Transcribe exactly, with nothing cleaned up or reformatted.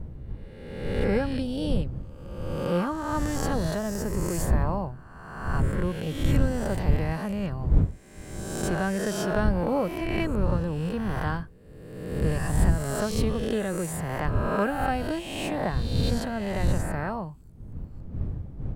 요영빈이 대형화물차 운전하면서 듣고 있어요. 앞으로 백 킬로미터는 더 달려야 하네요. 지방에서 지방으로 택배 물건을 옮깁니다. 네, 감상하면서 즐겁게 일하고 있습니다. 버릇 파이브 슈가 신청합니다 하셨어요.